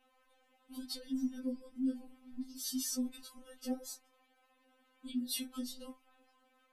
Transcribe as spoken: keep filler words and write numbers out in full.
Retirez vous-même au nom de neuf mille six cent quatre-vingt-quinze. Oui, monsieur le président.